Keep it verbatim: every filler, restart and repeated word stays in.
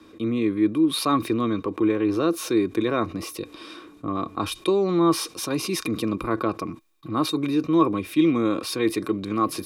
имею в виду сам феномен популяризации толерантности. А что у нас с российским кинопрокатом? У нас выглядит нормой фильмы с рейтингом двенадцать